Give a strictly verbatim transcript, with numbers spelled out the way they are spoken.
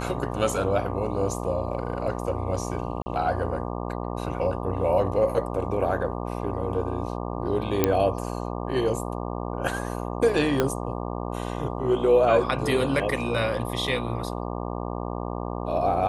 كنت بسأل واحد بقول له يا اسطى اكتر ممثل عجبك في الحوار كله، او أكبر- اكتر دور عجبك في فيلم اولاد رزق؟ بيقول لي عاطف. ايه يا اسطى؟ ايه يا اسطى؟ بيقول لي هو او قاعد حد يقول لك عاطف ال- الفيشاوي مثلا.